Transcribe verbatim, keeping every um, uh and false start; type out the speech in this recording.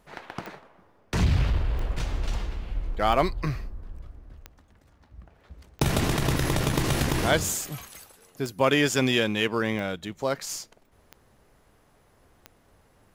Got him. Nice. His buddy is in the uh, neighboring uh, duplex.